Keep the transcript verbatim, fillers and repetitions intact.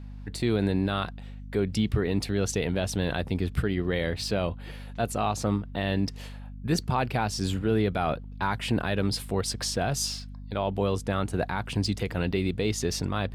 or two and then not go deeper into real estate investment, I think is pretty rare. So that's awesome. And this podcast is really about action items for success. It all boils down to the actions you take on a daily basis, in my opinion.